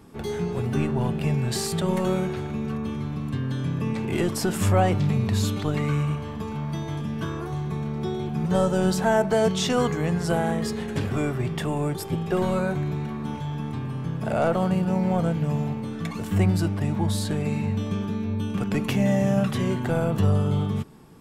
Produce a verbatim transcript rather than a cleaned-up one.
When we walk in the store, it's a frightening display. Mothers hide their children's eyes and hurry towards the door. I don't even want to know the things that they will say, but they can't take our love.